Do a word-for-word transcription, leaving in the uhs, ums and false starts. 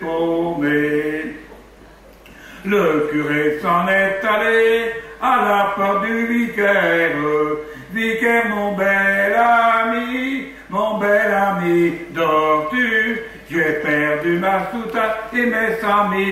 Mais le curé s'en est allé à la porte du vicaire. Vicaire, mon bel ami, mon bel ami, dors-tu? J'ai perdu ma soutane et mes cent mille.